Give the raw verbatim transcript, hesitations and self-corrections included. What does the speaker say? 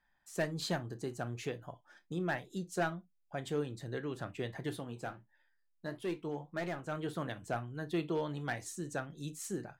三项的这张券齁，你买一张环球影城的入场券，它就送一张，那最多买两张就送两张，那最多你买四张一次啦，